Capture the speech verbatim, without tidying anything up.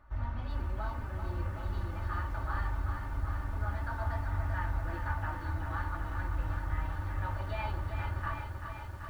ไม่ได้อยู่ที่ว่าคุณดีหรือไม่ดีนะคะแต่ว่าคุณน้องน่าจะเข้าใจสถานการณ์ของบริษัทเราดีนะว่าตอนนี้มันเป็นยังไงเราก็แย่อยู่แย่ค่ะ